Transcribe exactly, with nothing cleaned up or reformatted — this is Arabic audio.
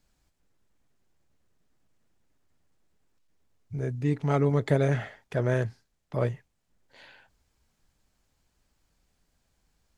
نديك معلومة كلا كمان. طيب.